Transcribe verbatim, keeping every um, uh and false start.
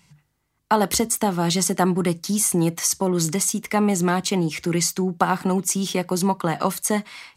Ale představa, že se tam bude tísnit spolu s desítkami zmáčených turistů páchnoucích jako zmoklé ovce,